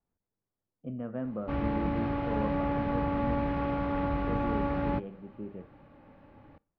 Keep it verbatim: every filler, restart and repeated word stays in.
In November, he released over a hundred unscheduled to be executed.